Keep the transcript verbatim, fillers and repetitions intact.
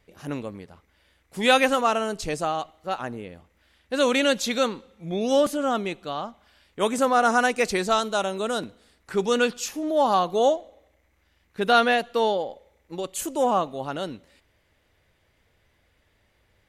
하는 겁니다. 구약에서 말하는 제사가 아니에요. 그래서 우리는 지금 무엇을 합니까? 여기서 말하는 하나님께 제사한다는 것은 그분을 추모하고 그 다음에 또 뭐 추도하고 하는